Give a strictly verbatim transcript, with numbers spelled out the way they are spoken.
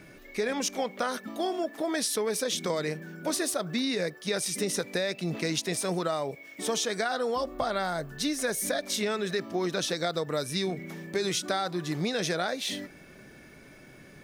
Queremos contar como começou essa história. Você sabia que assistência técnica e extensão rural só chegaram ao Pará dezessete anos depois da chegada ao Brasil pelo estado de Minas Gerais?